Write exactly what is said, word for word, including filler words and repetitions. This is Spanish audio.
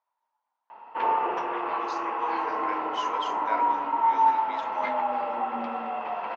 El distribuidor renunció a su cargo en julio del mismo año.